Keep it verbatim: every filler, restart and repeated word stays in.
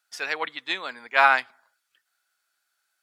He said, hey, what are you doing? And the guy